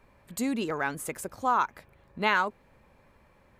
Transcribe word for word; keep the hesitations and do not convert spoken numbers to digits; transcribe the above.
duty around six o'clock. Now,